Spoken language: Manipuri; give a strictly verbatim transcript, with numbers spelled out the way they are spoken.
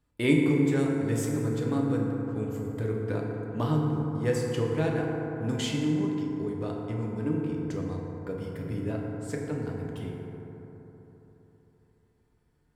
ꯏꯪ ꯀꯨꯝꯖꯥ ꯂꯤꯁꯤꯡ ꯑꯃ ꯆꯃꯥꯄꯟ ꯍꯨꯝꯐꯨ ꯇꯔꯨꯛꯇ ꯃꯍꯥꯛꯄꯨ ꯌꯁ ꯆꯣꯄ꯭ꯔꯥꯅ ꯅꯨꯡꯁꯤ ꯅꯨꯡꯑꯣꯜꯒꯤ ꯑꯣꯏꯕ ꯏꯃꯨꯡ ꯃꯅꯨꯡꯒꯤ ꯗ꯭ꯔꯃꯥ ꯀꯚꯤ ꯀꯚꯤꯗ ꯁꯛꯇꯝ ꯂꯥꯡꯍꯟꯈꯤ꯫